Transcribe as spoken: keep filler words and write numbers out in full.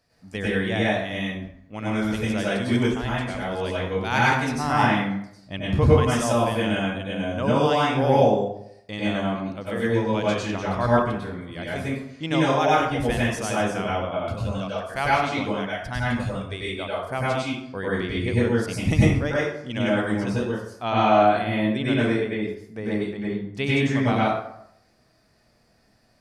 there, there yet. yet. And one of, one of the things, things I do with time travel is I go back in time and, and put, put myself in a, in a no-line role in um, a very low-budget John Carpenter movie. I think, you know, you know a lot of people fantasize about uh, killing Doctor Fauci, going back in time, killing baby Doctor Fauci, or baby Hitler, same thing, right? You know, everyone says Hitler. Uh, and, you know, they, they, they, they daydream about